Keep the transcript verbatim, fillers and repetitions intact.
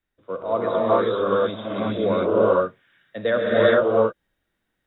for August first, twenty twenty-four, and therefore